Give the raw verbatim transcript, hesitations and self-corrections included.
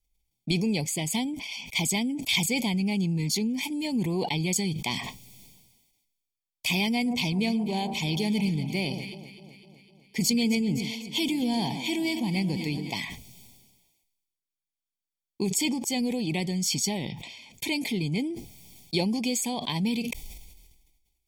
미국 역사상 가장 다재다능한 인물 중 한 명으로 알려져 있다. 다양한 발명과 발견을 했는데 그 중에는 해류와 해로에 관한 것도 있다. 우체국장으로 일하던 시절 프랭클린은 영국에서 아메리카